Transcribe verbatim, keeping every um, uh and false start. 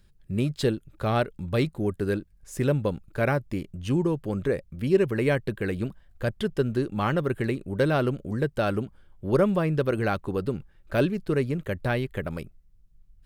நீச்சல், car, bike ஓட்டுதல், silambam, karate, judo போன்ற வீர விளையாட்டுக்களையும் கற்றுத்தந்து மாணவர்களை உடலாலும் உள்ளத்தாலும் உரம் வாய்ந்தவர்களாக்குவதும் கல்வித்துறையின் கட்டாயக் கடமை.